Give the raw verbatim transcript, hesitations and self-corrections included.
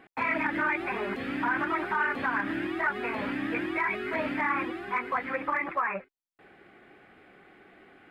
Area Norte, Armamon Armlock, Subday, it's start playtime, and was reborn twice.